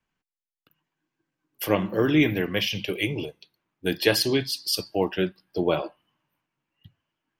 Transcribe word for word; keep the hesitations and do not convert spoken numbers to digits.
From early in their mission to England, the Jesuits supported the well.